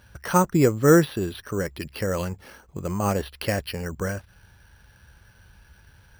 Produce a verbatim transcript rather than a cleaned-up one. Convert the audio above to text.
A copy of verses, corrected Carolyn, with a modest catch in her breath.